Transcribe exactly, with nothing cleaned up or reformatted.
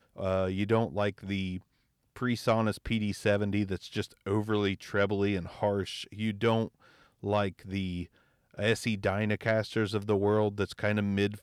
Uh, you don't like the PreSonus P D seventy that's just overly trebly and harsh. You don't like the S E Dynacasters of the world that's kind of mid